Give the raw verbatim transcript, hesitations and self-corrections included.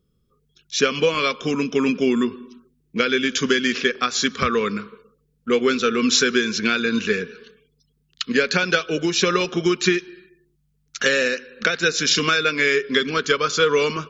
Siyambonga kakhulu uNkulunkulu ngaleli thuba elihle asipha lona lokwenza lo msebenzi ngalendlela. Ngiyathanda ukusho lokhu ukuthi eh kade sishumayela ngencwadi yabaseRoma